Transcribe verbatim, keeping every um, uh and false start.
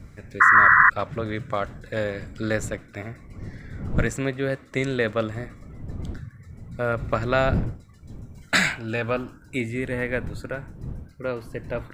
तो इसमें आप आप लोग भी पार्ट ले सकते हैं। और इसमें जो है तीन लेवल हैं। पहला लेवल इजी रहेगा, दूसरा थोड़ा उससे टफ